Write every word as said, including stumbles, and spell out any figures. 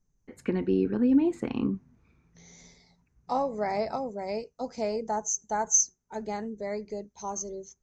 It's going to be really amazing. All right, all right. Okay, that's that's again very good positive